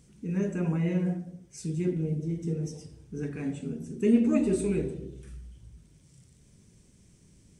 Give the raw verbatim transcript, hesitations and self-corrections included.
И на этом моя судебная деятельность заканчивается. Ты не против, Сулейт?